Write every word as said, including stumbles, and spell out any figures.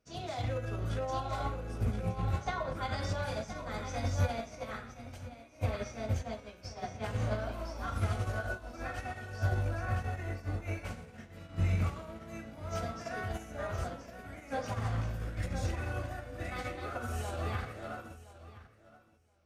新人入主说，下午茶的时候也是男生先下，女生跟女生两个，好两个，男生女生。绅士的时候坐下来，坐下来，男女朋友一样。